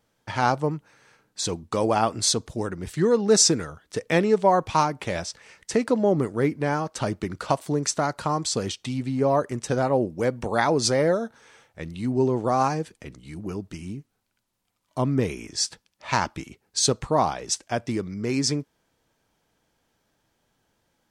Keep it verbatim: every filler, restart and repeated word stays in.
have them. So go out and support them. If you're a listener to any of our podcasts, take a moment right now, type in cufflinks.com slash DVR into that old web browser, and you will arrive and you will be amazed, happy, surprised at the amazing